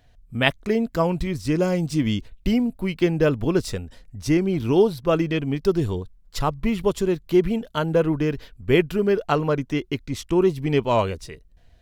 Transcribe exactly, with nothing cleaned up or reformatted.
McClain কাউন্টির জেলা আইনজীবী টিম কুইকেন্ডাল বলেছেন, জেমি রোজ বলিনের মৃতদেহ ছাব্বিশ বছরের কেভিন আন্ডারউডের বেডরুমের আলমারিতে একটি স্টোরেজ বিনে পাওয়া গেছে।